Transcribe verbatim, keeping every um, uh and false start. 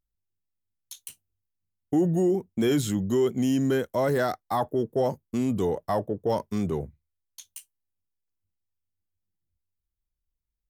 Ugwu na-ezugo n'ime ọhịa akwụkwọ ndụ akwụkwọ ndụ.